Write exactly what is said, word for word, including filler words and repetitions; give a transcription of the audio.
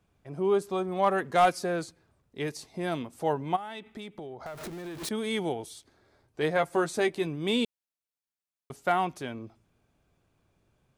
And who is the living water? God says, it's Him. For my people have committed two evils. They have forsaken me, the fountain